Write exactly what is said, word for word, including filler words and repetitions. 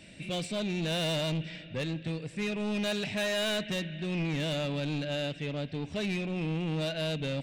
فصلى بل تؤثرون الحياة الدنيا والآخرة خير وأبقى.